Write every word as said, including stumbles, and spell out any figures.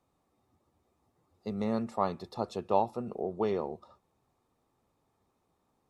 A man trying to touch a dolphin or whale.